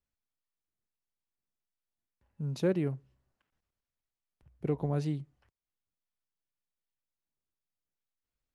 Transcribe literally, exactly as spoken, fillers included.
¿En serio? ¿Pero cómo así?